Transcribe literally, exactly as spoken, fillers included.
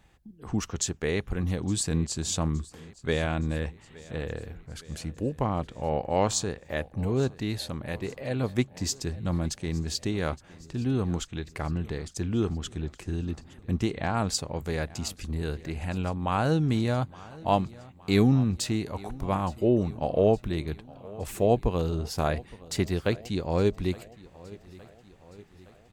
husker tilbage på den her udsendelse som værende, øh, hvad skal man sige, brugbart, og også at noget af det, som er det allervigtigste, når man skal investere, det lyder måske lidt gammeldags, det lyder måske lidt kedeligt, men det er altså at være disciplineret. Det handler meget mere om evnen til at kunne bevare roen og overblikket og forberede sig til det rigtige øjeblik,